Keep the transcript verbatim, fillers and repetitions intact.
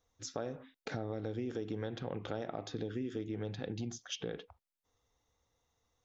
zwei Kavallerieregimenter und drei Artillerieregimenter in Dienst gestellt.